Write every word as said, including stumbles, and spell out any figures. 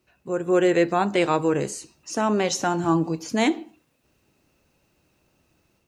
որ որևէ բան տեղավորես։ Սա մեր սանհանգույցն է։